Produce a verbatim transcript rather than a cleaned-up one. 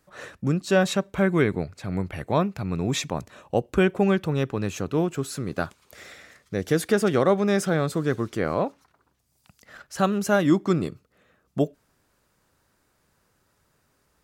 문자 샵 팔구일공, 장문 백 원, 단문 오십 원, 어플 콩을 통해 보내주셔도 좋습니다. 네, 계속해서 여러분의 사연 소개해 볼게요. 삼사육구 님, 목